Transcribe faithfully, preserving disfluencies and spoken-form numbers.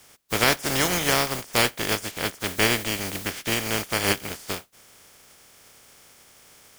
Bereits in jungen Jahren zeigte er sich als Rebell gegen die bestehenden Verhältnisse.